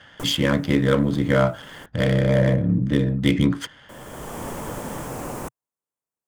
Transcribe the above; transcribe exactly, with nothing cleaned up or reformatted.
anche della musica eh, de- dei Pink